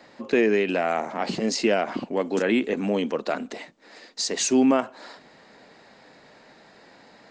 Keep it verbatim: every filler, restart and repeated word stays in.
de la agencia Guacurarí es muy importante. Se suma